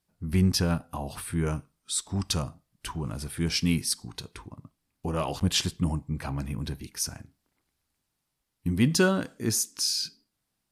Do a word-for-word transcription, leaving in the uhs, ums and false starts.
Winter auch für Scooter-Touren, also für Schneescooter-Touren. Oder auch mit Schlittenhunden kann man hier unterwegs sein. Im Winter ist